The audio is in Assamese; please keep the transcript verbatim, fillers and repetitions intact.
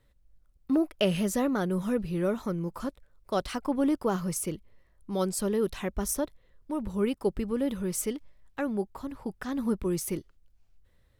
মোক এহেজাৰ মানুহৰ ভিৰৰ সন্মুখত কথা ক'বলৈ কোৱা হৈছিল। মঞ্চলৈ উঠাৰ পাছত মোৰ ভৰি কঁপিবলৈ ধৰিছিল আৰু মুখখন শুকান হৈ পৰিছিল।